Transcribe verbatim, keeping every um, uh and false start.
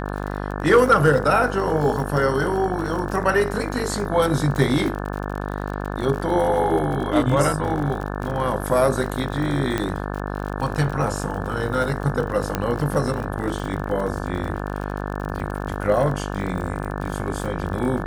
Eu, na verdade, ô, Rafael, eu, eu trabalhei trinta e cinco anos em T I. Eu estou agora no, numa fase aqui de contemplação. Né? Não é nem contemplação, não. Eu estou fazendo um curso de pós de, de, de cloud, de, de soluções de nuvem,